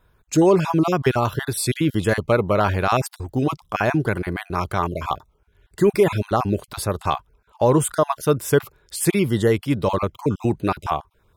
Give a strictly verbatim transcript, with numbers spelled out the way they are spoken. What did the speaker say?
چول حملہ بالآخر سری وجے پر براہ راست حکومت قائم کرنے میں ناکام رہا کیونکہ حملہ مختصر تھا اور اس کا مقصد صرف سری وجے کی دولت کو لوٹنا تھا